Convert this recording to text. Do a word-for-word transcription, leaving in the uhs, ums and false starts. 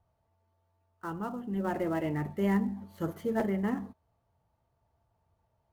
Hamabost neba-arrebaren artean, zortzigarrena